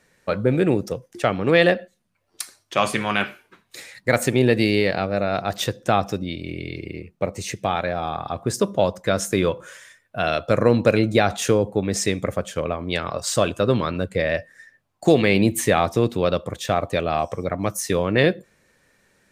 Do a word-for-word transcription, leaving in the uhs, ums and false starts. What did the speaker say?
Il benvenuto. Ciao Emanuele. Ciao Simone. Grazie mille di aver accettato di partecipare a, a questo podcast. Io eh, per rompere il ghiaccio, come sempre, faccio la mia solita domanda, che è: come hai iniziato tu ad approcciarti alla programmazione?